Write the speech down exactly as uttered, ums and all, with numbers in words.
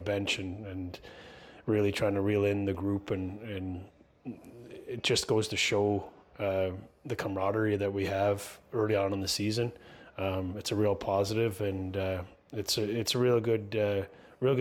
bench and, and really trying to reel in the group, and, and it just goes to show uh, the camaraderie that we have early on in the season. Um, it's a real positive, and uh, it's a it's a real good uh,